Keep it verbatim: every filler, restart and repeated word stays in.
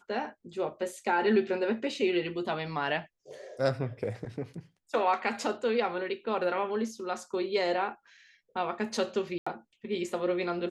giù a pescare, lui prendeva il pesce e io li ributtavo in mare. Ah, ok. Cioè, aveva cacciato via, me lo ricordo, eravamo lì sulla scogliera, aveva cacciato via, perché gli stavo rovinando il